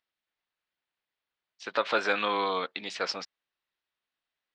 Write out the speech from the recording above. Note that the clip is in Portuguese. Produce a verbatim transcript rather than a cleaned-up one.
Você tá fazendo iniciação